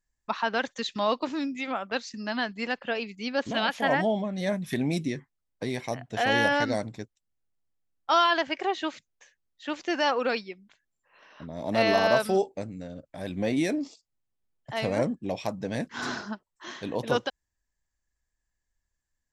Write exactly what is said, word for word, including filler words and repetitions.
ما حضرتش مواقف من دي، ما اقدرش ان انا ادي لك رأيي في دي، بس لا، مثلا فعموما يعني في الميديا اي حد شير حاجة اه, عن كده. آه على فكرة شفت شفت ده قريب. انا انا اللي آم اعرفه ان علميا، ايوه. تمام، لو حد مات، اللي هو القطط